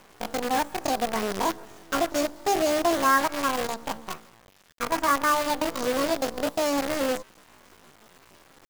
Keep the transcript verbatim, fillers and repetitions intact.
Lock ചെയ്തുകൊണ്ട് അത് തിരിച്ച് വീണ്ടും ലോവർ ലെവലിലേക്ക് എത്താം. അപ്പോൾ സ്വാഭാവികമായിട്ടും എങ്ങനെ ഡിക്രീസ് ചെയ്യുന്നു